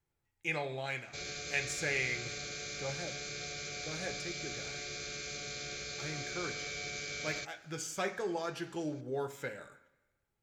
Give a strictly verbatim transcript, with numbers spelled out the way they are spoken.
in a lineup and saying, go ahead, go ahead, take your guy. I encourage it. Like, the psychological warfare